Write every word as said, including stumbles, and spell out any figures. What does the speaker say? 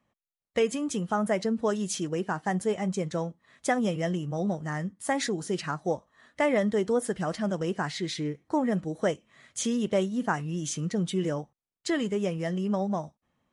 北京警方在侦破一起违法犯罪案件中，将演员李某某男三十五岁查获，该人对多次嫖娼的违法事实供认不讳，其已被依法予以行政拘留。这里的演员李某某